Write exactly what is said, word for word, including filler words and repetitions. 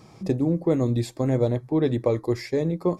Dunque non disponeva neppure di palcoscenico